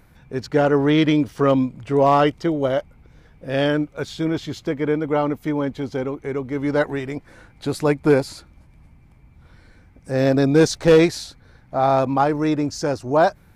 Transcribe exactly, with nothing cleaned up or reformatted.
It's got a reading from dry to wet, and as soon as you stick it in the ground a few inches, it'll, it'll give you that reading, just like this. And in this case, uh, my reading says wet,